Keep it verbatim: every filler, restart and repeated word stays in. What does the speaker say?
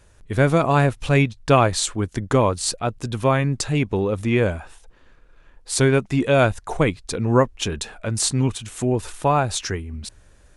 If ever I have played dice with the gods at the divine table of the earth, so that the earth quaked and ruptured and snorted forth fire streams,